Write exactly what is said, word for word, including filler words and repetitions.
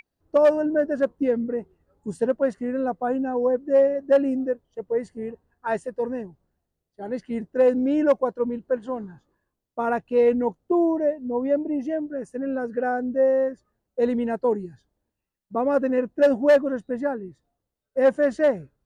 todo el mes de septiembre, usted le puede inscribir en la página web de, del INDER, se puede inscribir a este torneo. Se van a inscribir tres mil o cuatro mil personas para que en octubre, noviembre y diciembre estén en las grandes eliminatorias. Vamos a tener tres juegos especiales. F C,